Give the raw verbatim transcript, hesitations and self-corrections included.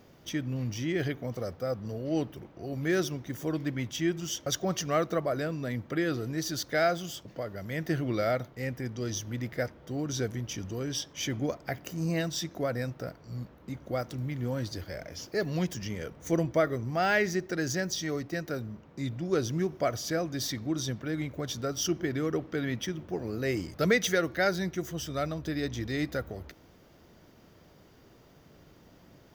tido num dia, recontratado no outro, ou mesmo que foram demitidos, mas continuaram trabalhando na empresa. Nesses casos, o pagamento irregular entre dois mil e quatorze a vinte e dois chegou a quinhentos e quarenta e quatro milhões de reais. É muito dinheiro. Foram pagos mais de trezentos e oitenta e duas mil parcelas de seguros-desemprego em quantidade superior ao permitido por lei. Também tiveram casos em que o funcionário não teria direito a qualquer